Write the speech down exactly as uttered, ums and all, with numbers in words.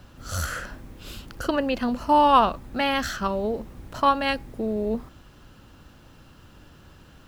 คือมันมีทั้งพ่อแม่เขาพ่อแม่กู